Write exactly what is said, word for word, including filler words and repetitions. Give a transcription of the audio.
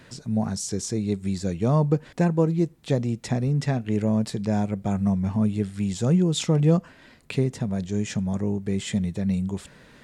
مؤسسه ویزایاب درباره جدیدترین تغییرات در برنامه‌های ویزای استرالیا که توجه شما رو به شنیدن این گفت